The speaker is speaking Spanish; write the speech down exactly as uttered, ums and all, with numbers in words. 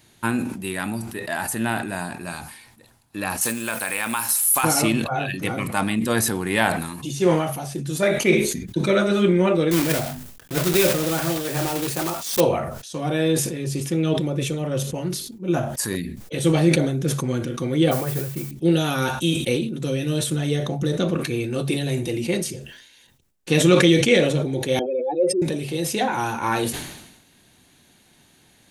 han, digamos, te- hacen la, la, la- le hacen la tarea más Claro, fácil claro, al claro. departamento de seguridad, ¿no? Muchísimo más fácil. Tú sabes que, Sí. tú que hablas de esos mismos algoritmos, mira, en estos días estoy trabajando en algo que se llama, algo que se llama S O A R. S O A R es eh, System Automation or Response, ¿verdad? Sí. Eso básicamente es como, entre comillas, vamos a decir, una E A, todavía no es una I A completa porque no tiene la inteligencia, que eso es lo que yo quiero, o sea, como que agregar esa inteligencia a, a